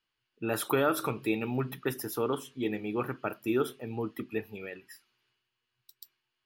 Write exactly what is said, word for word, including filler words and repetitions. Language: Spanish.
Las cuevas contienen múltiples tesoros y enemigos repartidos en múltiples niveles.